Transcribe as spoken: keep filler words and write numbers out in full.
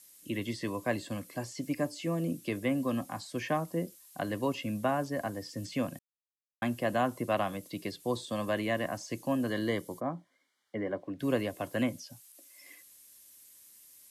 I registri vocali sono classificazioni che vengono associate alle voci in base all'estensione, anche ad altri parametri che possono variare a seconda dell'epoca e della cultura di appartenenza.